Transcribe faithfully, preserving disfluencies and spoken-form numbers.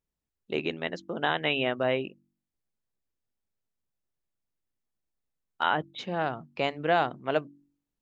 लेकिन मैंने सुना नहीं है भाई। अच्छा, कैनबरा मतलब